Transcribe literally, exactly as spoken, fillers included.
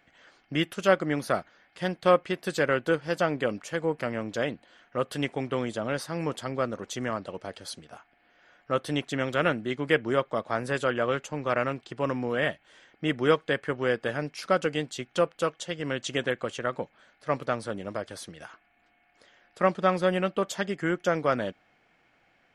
미 투자금융사 켄터 피트제럴드 회장 겸 최고 경영자인 러트닉 공동의장을 상무장관으로 지명한다고 밝혔습니다. 러트닉 지명자는 미국의 무역과 관세 전략을 총괄하는 기본 업무 외에 미 무역대표부에 대한 추가적인 직접적 책임을 지게 될 것이라고 트럼프 당선인은 밝혔습니다. 트럼프 당선인은 또 차기 교육장관에